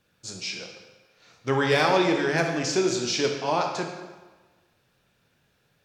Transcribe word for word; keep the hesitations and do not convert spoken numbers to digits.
citizenship. The reality of your heavenly citizenship ought to